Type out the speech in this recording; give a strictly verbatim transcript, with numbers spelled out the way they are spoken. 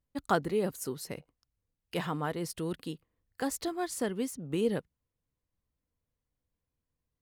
قدرے افسوس ہے کہ ہمارے اسٹور کی کسٹمر سروس بے رویہ